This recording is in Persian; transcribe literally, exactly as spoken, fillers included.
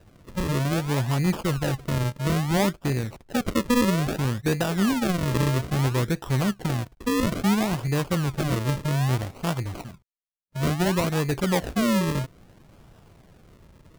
روحانی صحبت کرد و یاد گرفت تا چطور میشه به بقیه در مورد خانواده کمک کرد تا مسیر اهداف متعارف موفق بشن و یا با رابطه با خون